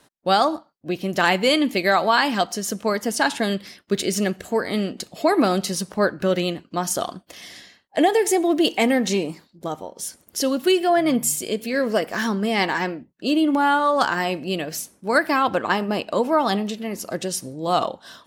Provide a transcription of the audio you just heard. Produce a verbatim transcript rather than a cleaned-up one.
Well, we can dive in and figure out why, help to support testosterone, which is an important hormone to support building muscle. Another example would be energy levels. So if we go in and if you're like, oh man, I'm eating well, I, you know, work out, but I, my overall energy levels are just low.